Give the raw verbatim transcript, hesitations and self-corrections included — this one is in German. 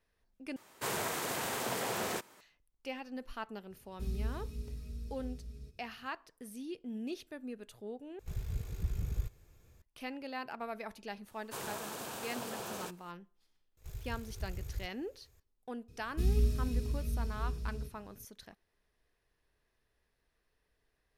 Genau. Der hatte eine Partnerin vor mir und er hat sie nicht mit mir betrogen, kennengelernt, aber weil wir auch die gleichen Freundeskreise hatten, während wir noch zusammen waren. Die haben sich dann getrennt und dann haben wir kurz danach angefangen, uns zu treffen.